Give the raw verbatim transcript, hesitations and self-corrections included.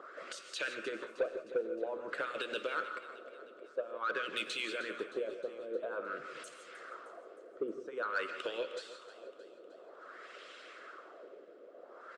ten gig flexible LOM card in the back, so I don't need to use any of the P S I um, P C I ports.